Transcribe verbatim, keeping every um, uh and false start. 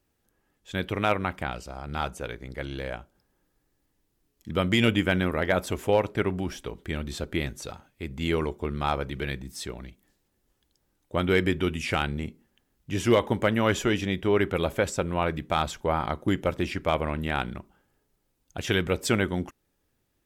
Se ne tornarono a casa, a Nazaret, in Galilea. Il bambino divenne un ragazzo forte e robusto, pieno di sapienza, e Dio lo colmava di benedizioni. Quando ebbe dodici anni, Gesù accompagnò i suoi genitori per la festa annuale di Pasqua a cui partecipavano ogni anno. La celebrazione concluse